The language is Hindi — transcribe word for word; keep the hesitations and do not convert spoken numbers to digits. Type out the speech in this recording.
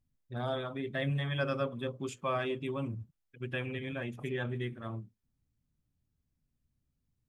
यार अभी टाइम नहीं मिला था तब जब पुष्पा आई थी वन। अभी टाइम नहीं मिला इसके लिए अभी देख रहा हूँ।